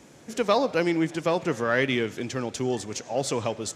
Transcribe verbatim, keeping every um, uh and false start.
We've developed, I mean, we've developed a variety of internal tools which also help us